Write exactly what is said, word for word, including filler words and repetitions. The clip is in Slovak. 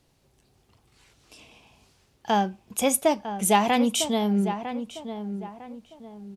Cesta k zahraničnému, zahraničnému, zahraničnému